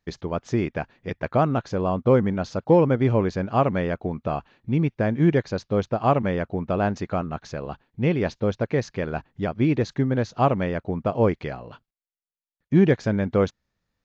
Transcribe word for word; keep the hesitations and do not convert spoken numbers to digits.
istuvat siitä, että Kannaksella on toiminnassa kolme vihollisen armeijakuntaa, nimittäin yhdeksästoista armeijakunta Länsi-Kannaksella, neljästoista keskellä ja viideskymmenes armeijakunta oikealla. yhdeksästoista